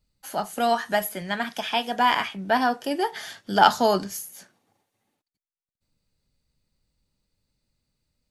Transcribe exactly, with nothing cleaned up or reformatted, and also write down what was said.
في افراح بس، انما كحاجة بقى احبها وكده لا خالص.